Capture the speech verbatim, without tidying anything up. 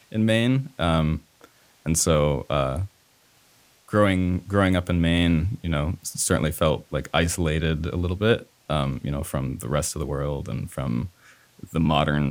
in Maine. Um, and so uh, growing growing up in Maine, you know, certainly felt like isolated a little bit, um, you know, from the rest of the world and from the modern